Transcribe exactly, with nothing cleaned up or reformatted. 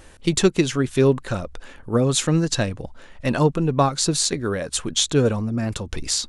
He took his refilled cup, rose from the table, and opened a box of cigarettes which stood on the mantelpiece.